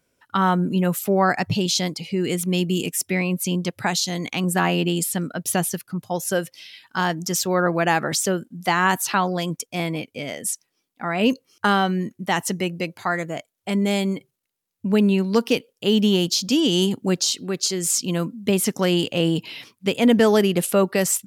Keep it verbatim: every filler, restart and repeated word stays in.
Um, you know, for a patient who is maybe experiencing depression, anxiety, some obsessive compulsive uh, disorder, whatever. So that's how linked in it is. All right. Um, that's a big, big part of it. And then when you look at A D H D, which which is, you know, basically a the inability to focus,